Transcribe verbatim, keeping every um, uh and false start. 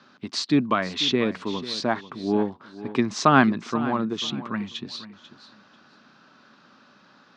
It stood by a shed full of sacked wool, a consignment from one of the sheep ranches.